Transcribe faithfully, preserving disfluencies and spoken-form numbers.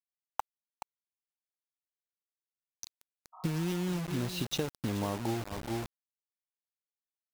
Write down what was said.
Но сейчас не могу.